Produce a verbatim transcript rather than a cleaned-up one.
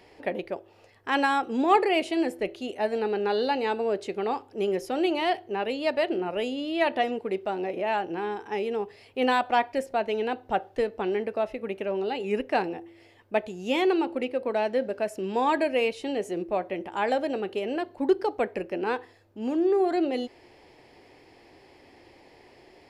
கிடைக்கும். ஆனால் moderation is the key. அது நம்ம நல்லா ஞாபகம் வச்சுக்கணும். நீங்கள் சொன்னீங்க நிறைய பேர் நிறைய டைம் குடிப்பாங்க. ஏ நான் யூனோ நான் ப்ராக்டிஸ் பார்த்தீங்கன்னா பத்து பன்னெண்டு காஃபி குடிக்கிறவங்கலாம் இருக்காங்க. பட் ஏன் நம்ம குடிக்கக்கூடாது? Because moderation is important. அளவு நமக்கு என்ன கொடுக்கப்பட்டிருக்குன்னா முந்நூறு மில்லி